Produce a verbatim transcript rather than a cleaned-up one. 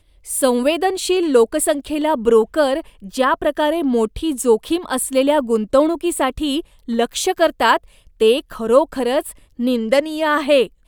संवेदनशील लोकसंख्येला ब्रोकर ज्या प्रकारे मोठी जोखीम असलेल्या गुंतवणुकीसाठी लक्ष्य करतात ते खरोखरच निंदनीय आहे.